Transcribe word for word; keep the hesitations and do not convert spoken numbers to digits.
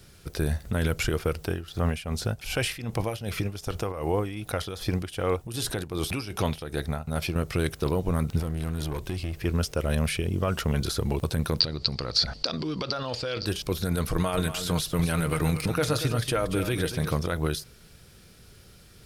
najlepszej oferty już dwa miesiące. Sześć firm, poważnych firm wystartowało i każda z firm by chciała uzyskać, bo to jest duży kontrakt jak na, na firmę projektową, ponad dwa miliony złotych i firmy starają się i walczą między sobą o ten kontrakt, o tą pracę. Tam były badane oferty, czy pod względem formalnym, czy są spełniane warunki. No każda z firm chciałaby wygrać ten kontrakt, bo jest